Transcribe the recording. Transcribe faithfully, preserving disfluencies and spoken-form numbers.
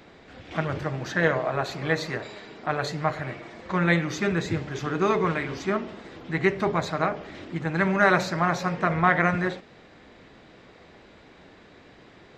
a nuestros museos, a las iglesias, a las imágenes, con la ilusión de siempre, sobre todo con la ilusión de que esto pasará y tendremos una de las Semanas Santas más grandes